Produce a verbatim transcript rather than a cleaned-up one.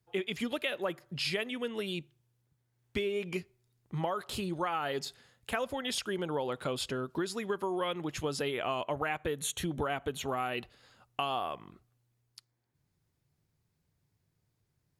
If you look at like genuinely big marquee rides, California Screamin' Roller Coaster, Grizzly River Run, which was a uh, a rapids, tube rapids ride, um,